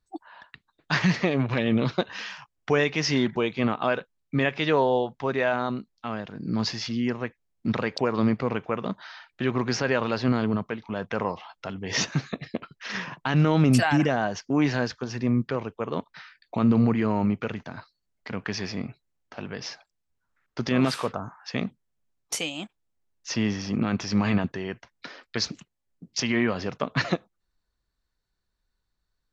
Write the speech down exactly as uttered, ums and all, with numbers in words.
Bueno, puede que sí, puede que no. A ver, mira que yo podría, a ver, no sé si re- recuerdo mi peor recuerdo, pero yo creo que estaría relacionado a alguna película de terror, tal vez. Ah, no, Claro. mentiras. Uy, ¿sabes cuál sería mi peor recuerdo? Cuando murió mi perrita. Creo que sí, sí, tal vez. ¿Tú tienes Uf, mascota? ¿Sí? sí. Sí, sí, sí. No, antes imagínate, pues sigue viva, ¿cierto?